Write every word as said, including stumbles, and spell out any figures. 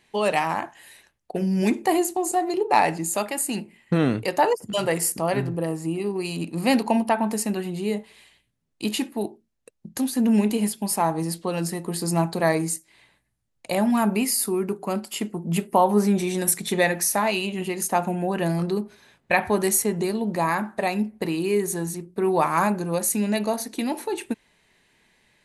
explorar com muita responsabilidade. Só que assim, Hum, eu tava estudando a história do Brasil e vendo como tá acontecendo hoje em dia, e tipo, estão sendo muito irresponsáveis explorando os recursos naturais. É um absurdo quanto, tipo, de povos indígenas que tiveram que sair de onde eles estavam morando para poder ceder lugar para empresas e para o agro, assim, um negócio que não foi, tipo,